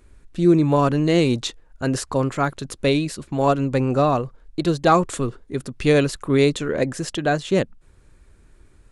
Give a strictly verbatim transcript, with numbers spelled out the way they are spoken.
puny modern age, and this contracted space of modern Bengal, it was doubtful if the peerless creator existed as yet.